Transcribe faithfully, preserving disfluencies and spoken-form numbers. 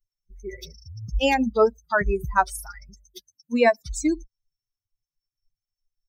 period. And both parties have signed. We have two